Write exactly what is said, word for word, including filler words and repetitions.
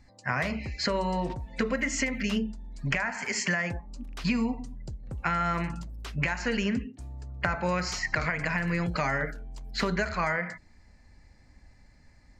Okay? So, to put it simply, gas is like you, um, gasoline, tapos kakargahan mo yung car. So, the car